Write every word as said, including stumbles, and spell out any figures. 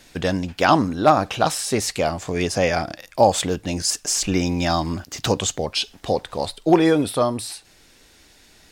Den gamla, klassiska, får vi säga, avslutningsslingan till Totosports podcast. Olle Ljungströms